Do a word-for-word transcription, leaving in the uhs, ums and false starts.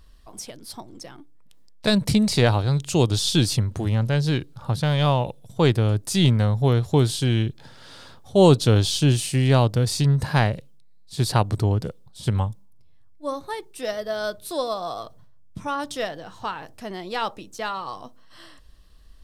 往前冲这样。但听起来好像做的事情不一样，但是好像要会的技能或或是或者是需要的心态是差不多的，是吗？我会觉得做 project 的话，可能要比较